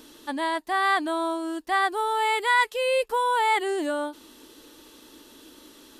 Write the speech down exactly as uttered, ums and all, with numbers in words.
あなたの歌声が聞こえるよ。